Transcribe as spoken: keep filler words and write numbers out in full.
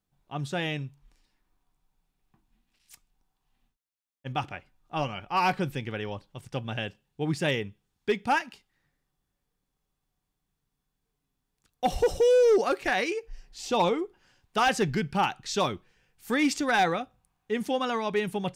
I'm saying Mbappe. I don't know. I, I couldn't think of anyone off the top of my head. What are we saying? Big Pack? Oh, okay. So, that's a good pack. So, Freeze Torreira, Inform El Arabi, Inform